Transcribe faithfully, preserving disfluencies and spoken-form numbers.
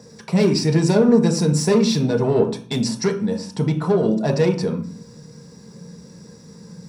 case, it is only the sensation that ought, in strictness, to be called a datum.